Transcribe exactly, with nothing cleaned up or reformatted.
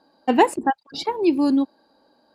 Ça va, c'est pas trop cher niveau nourriture?